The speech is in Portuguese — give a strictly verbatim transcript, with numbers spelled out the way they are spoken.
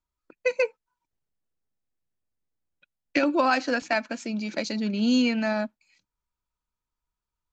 Eu gosto dessa época, assim, de festa junina.